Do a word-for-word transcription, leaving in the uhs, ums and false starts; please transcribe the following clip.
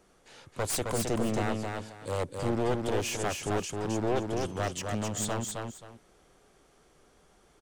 pode ser pode contaminado, contaminado uh, por, por outros fatores, por outros dados que não são